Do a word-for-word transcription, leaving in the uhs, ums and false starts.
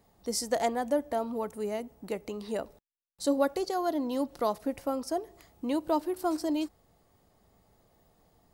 This is the another term what we are getting here. So what is our new profit function? New profit function is